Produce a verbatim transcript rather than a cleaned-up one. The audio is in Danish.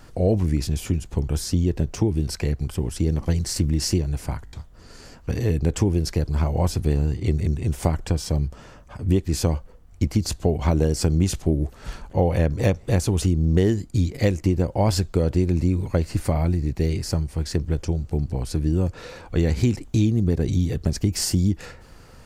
overbevisende synspunkt at sige, at naturvidenskaben så at sige, er en rent civiliserende faktor. Naturvidenskaben har jo også været en, en, en faktor, som virkelig så i dit sprog har ladet sig misbruge, og er, er, er så at sige med i alt det, der også gør dette liv rigtig farligt i dag, som for eksempel atombomber og så videre. Og jeg er helt enig med dig i, at man skal ikke sige,